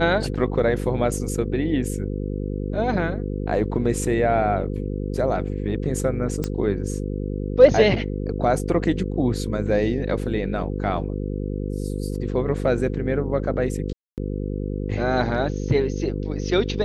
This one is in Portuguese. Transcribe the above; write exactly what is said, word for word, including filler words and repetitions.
de procurar informação sobre isso. Aham. Aí eu comecei a, sei lá, viver pensando nessas coisas. Pois Aí é. eu quase troquei de curso, mas aí eu falei, não, calma. Se for pra eu fazer, primeiro eu vou acabar isso aqui. Aham. Se, se, se eu tivesse